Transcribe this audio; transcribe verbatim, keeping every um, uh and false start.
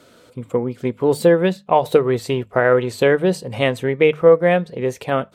Looking for weekly pool service? Also receive priority service, enhanced rebate programs, a discount